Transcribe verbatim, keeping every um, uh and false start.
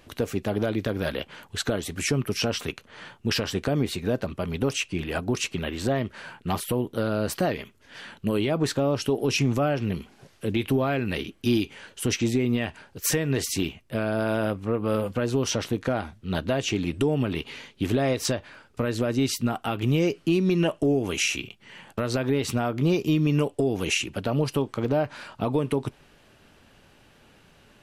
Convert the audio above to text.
и так далее, и так далее. Вы скажете, при чем тут шашлык? Мы шашлыками всегда там помидорчики или огурчики нарезаем, на стол э, ставим. Но я бы сказал, что очень важным, ритуальной и с точки зрения ценности э, производства шашлыка на даче или дома ли, является производить на огне именно овощи. Разогреть на огне именно овощи. Потому что когда огонь только